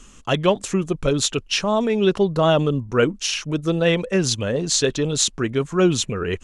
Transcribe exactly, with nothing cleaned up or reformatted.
I got through the post a charming little diamond brooch with the name Esme set in a sprig of rosemary,